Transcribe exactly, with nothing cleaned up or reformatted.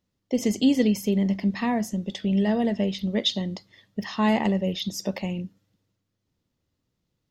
This is easily seen in the comparison between low-elevation Richland with higher-elevation Spokane.